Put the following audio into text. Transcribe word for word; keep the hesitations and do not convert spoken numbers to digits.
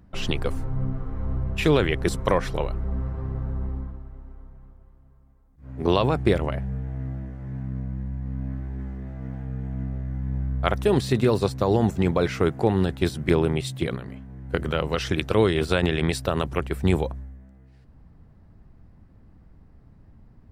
Человек из прошлого. Глава первая. Артем сидел за столом в небольшой комнате с белыми стенами, когда вошли трое и заняли места напротив него.